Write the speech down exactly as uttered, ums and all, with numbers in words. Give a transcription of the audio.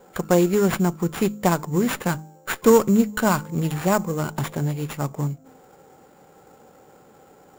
появилось на пути так быстро, что никак нельзя было остановить вагон.